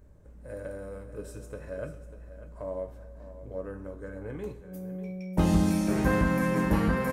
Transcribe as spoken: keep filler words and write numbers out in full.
And this is the head of Water Nougat Enemy.